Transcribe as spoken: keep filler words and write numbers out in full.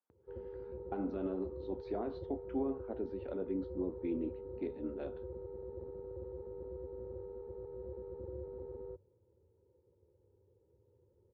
An seiner Sozialstruktur hatte sich allerdings nur wenig geändert.